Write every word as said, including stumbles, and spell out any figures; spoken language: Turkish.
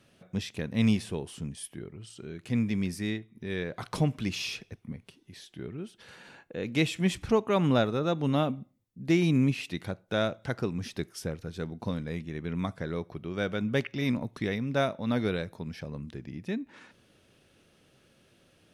yapmışken en iyisi olsun istiyoruz. Kendimizi e, accomplish etmek istiyoruz. E, geçmiş programlarda da buna değinmiştik. Hatta takılmıştık Sertaç'a bu konuyla ilgili bir makale okudu ve ben bekleyin okuyayım da ona göre konuşalım dediydin.